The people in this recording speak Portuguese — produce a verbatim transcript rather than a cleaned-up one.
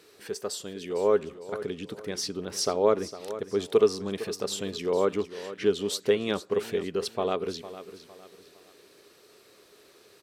manifestações de ódio, acredito que tenha sido nessa ordem, depois de todas as manifestações de ódio, Jesus tenha proferido as palavras de